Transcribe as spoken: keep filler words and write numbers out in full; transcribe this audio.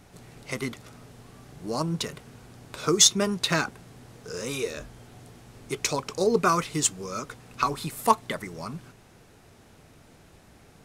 headed Wanted, Postman Tap, there. It talked all about his work, how he fucked everyone,